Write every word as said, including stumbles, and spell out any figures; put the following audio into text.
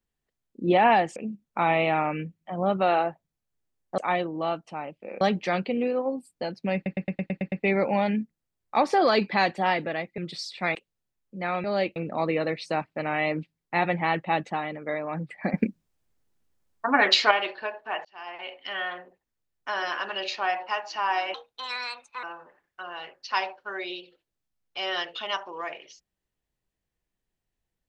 Yes, I um I love uh I love Thai food. I like drunken noodles. That's my favorite one. Also like pad Thai, but I am just trying now I'm like all the other stuff and I've I haven't had pad Thai in a very long time. I'm gonna try to cook pad thai, and uh, I'm gonna try pad thai and uh, uh, Thai curry and pineapple rice.